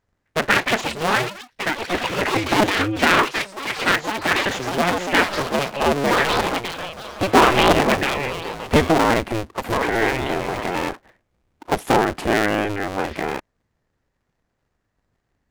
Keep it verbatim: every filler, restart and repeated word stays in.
But that is one activity that is one step away all the way. People may never know. People are like a authoritarian or like a